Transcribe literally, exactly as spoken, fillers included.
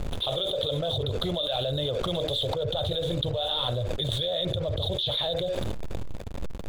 حضرتك لما اخد القيمه الاعلانيه والقيمه التسويقيه بتاعتي لازم تبقى اعلى. ازاي انت ما بتاخدش حاجه